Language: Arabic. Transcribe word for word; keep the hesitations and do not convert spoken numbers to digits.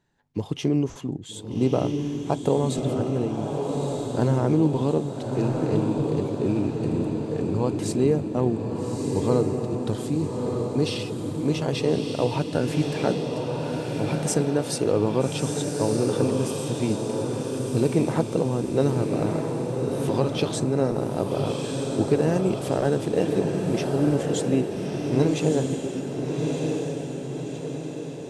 ما اخدش منه فلوس. ليه بقى؟ حتى وانا هصرف عليه ملايين، انا هعمله بغرض ال ال ال ال ال اللي هو التسلية، او بغرض الترفيه. مش مش عشان او حتى افيد حد، او حتى اسلي نفسي لو بغرض شخصي، او ان انا اخلي الناس تستفيد. ولكن حتى لو ه- ان انا هبقى في غرض شخصي ان انا ابقى وكده يعني، فانا في الاخر مش هاخد منه فلوس. ليه؟ ان انا مش عايز اعمل